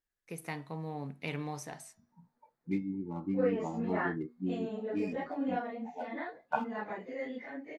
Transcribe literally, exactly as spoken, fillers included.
que están como hermosas? Viva, viva, Pues amor de mira, Dios, viva, en lo que es la viva. Comunidad Valenciana, en la parte de Alicante,